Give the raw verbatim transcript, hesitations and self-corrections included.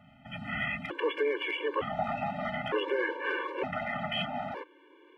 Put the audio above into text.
Повторяю, Чечня подтверждает.